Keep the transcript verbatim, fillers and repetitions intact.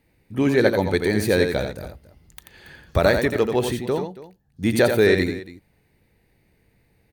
Concluye la competencia de cata. Para este propósito, dicha federación